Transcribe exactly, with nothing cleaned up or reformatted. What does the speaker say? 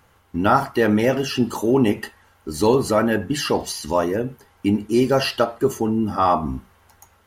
Nach der Mährischen Chronik soll seine Bischofsweihe in Eger stattgefunden haben.